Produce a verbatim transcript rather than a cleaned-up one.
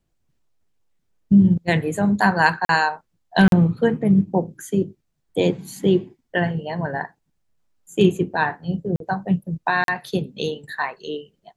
อืมเดี๋ยวนี้ส้มตำราคาเออขึ้นเป็นหกสิบเจ็ดสิบอะไรอย่างเงี้ยหมดละสี่สิบบาทนี่คือต้องเป็นคุณป้าเข็นเองขายเองเนี่ย